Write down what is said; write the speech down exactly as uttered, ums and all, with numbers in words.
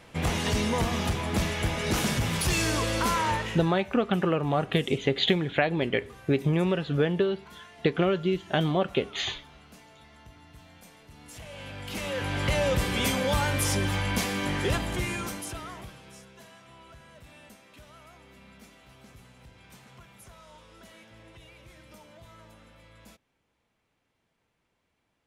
The microcontroller market is extremely fragmented, with numerous vendors, technologies, and markets.